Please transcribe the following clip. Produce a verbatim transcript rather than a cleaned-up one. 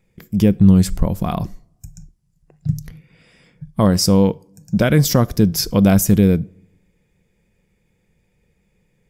get noise profile. All right, so that instructed Audacity that